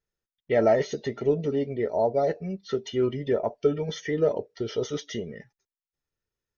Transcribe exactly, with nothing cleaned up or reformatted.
Er leistete grundlegende Arbeiten zur Theorie der Abbildungsfehler optischer Systeme.